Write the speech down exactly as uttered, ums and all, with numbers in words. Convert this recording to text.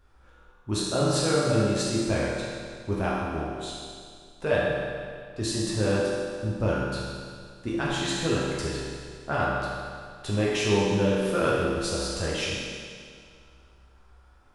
was unceremoniously buried without the walls. Then, disinterred and burnt, the ashes collected, and, to make sure of no further resuscitation,